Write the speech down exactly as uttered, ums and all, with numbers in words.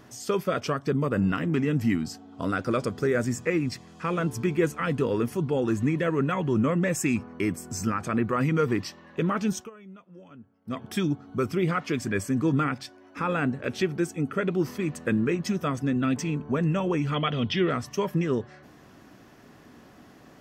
so far attracted more than nine million views. Unlike a lot of players his age, Haaland's biggest idol in football is neither Ronaldo nor Messi. It's Zlatan Ibrahimovic. Imagine scoring not one, not two, but three hat-tricks in a single match. Haaland achieved this incredible feat in May two thousand nineteen when Norway hammered Honduras twelve nil.